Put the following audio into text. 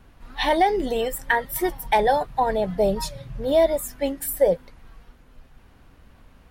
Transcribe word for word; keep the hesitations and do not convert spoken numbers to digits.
Helen leaves and sits alone on a bench near a swing set.